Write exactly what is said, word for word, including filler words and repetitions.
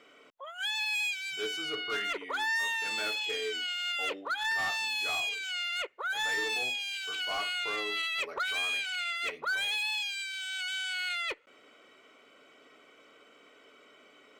This is a preview of M F K's Old Cotton Jolly, available for Fox Pro Electronic Game Calls.